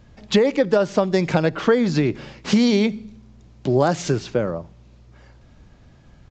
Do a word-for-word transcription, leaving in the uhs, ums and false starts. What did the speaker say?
Jacob does something kind of crazy. He blesses Pharaoh.